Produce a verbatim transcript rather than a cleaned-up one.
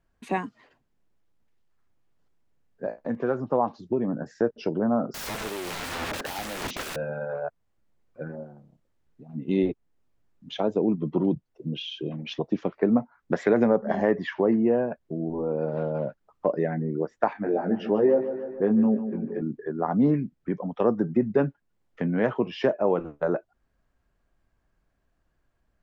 ف لا انت لازم طبعا تصبري من اساسات شغلنا الصبر وعمل آه آه يعني ايه، مش عايز اقول ببرود، مش يعني مش لطيفه الكلمه، بس لازم ابقى هادي شويه و يعني واستحمل العميل شويه، لانه ال- ال- العميل بيبقى متردد جدا في انه ياخد الشقه ولا لا.